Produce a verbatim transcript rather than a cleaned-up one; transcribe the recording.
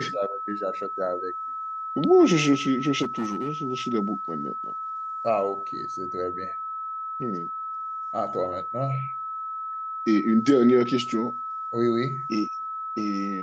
j'avais déjà chanté avec lui. Oui, je, je, je, je chante toujours. Je, je suis debout maintenant. Ah, ok, c'est très bien. Hmm. À toi maintenant. Et une dernière question. Oui, oui. Et, et